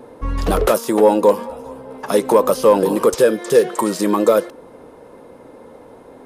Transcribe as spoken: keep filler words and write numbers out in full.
na kasi uongo haikuwa kasongo. Niko tempted kuzima ngati